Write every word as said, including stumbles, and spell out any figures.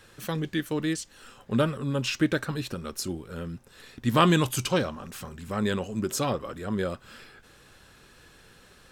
angefangen mit D V Ds und dann, und dann später kam ich dann dazu. Ähm, die waren mir noch zu teuer am Anfang, die waren ja noch unbezahlbar. Die haben ja